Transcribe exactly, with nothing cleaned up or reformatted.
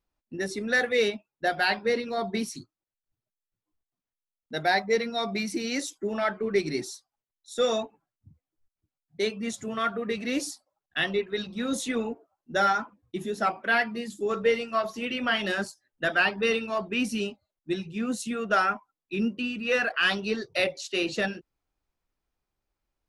In the similar way, the back bearing of B C. The back bearing of B C is two hundred two degrees. So take this two hundred two degrees and it will gives you the, if you subtract this four bearing of C D minus the back bearing of B C, will gives you the interior angle at station.